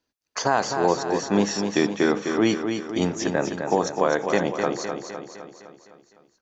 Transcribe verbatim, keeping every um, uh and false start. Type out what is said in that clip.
Class was dismissed due to a freak incident caused by a chemical.